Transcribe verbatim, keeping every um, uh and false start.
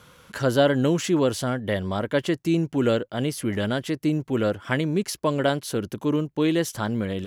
एक हजार णवशीं वर्सा डेन्मार्काचे तीन पुलर आनी स्विडनाचे तीन पुलर हांणी मिक्स पंगडांत सर्त करून पयलें स्थान मेळयलें.